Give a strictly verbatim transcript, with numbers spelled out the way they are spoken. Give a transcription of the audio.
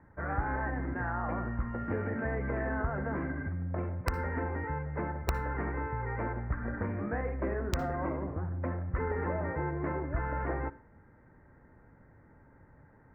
Right now, should be making, making love.